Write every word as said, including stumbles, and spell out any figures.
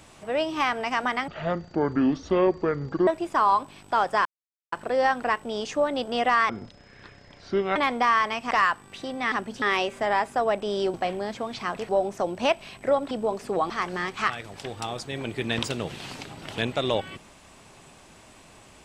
เบอริงแฮมนะคะมานั่งแทนโปรดิวเซอร์เป็นเรื่องที่สองต่อจากเรื่องรักนี้ชั่วนิดนิรันดร์ซึ่งอนันดานะคะกับพี่นางพิธีนายสรัสวดีไปเมื่อช่วงเช้าที่วงสมเพชรร่วมที่บวงสรวงผ่านมาค่ะของ Full House นี่มันคือเน้นสนุกเน้นตลก